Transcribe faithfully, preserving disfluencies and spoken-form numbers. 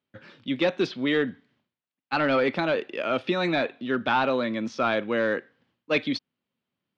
you get this weird, I don't know, it kind of a feeling that you're battling inside where, like you